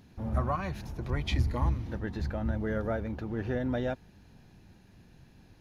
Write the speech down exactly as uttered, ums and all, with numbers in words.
arrived. The bridge is gone. The bridge is gone and we're arriving to, we're here in Miami.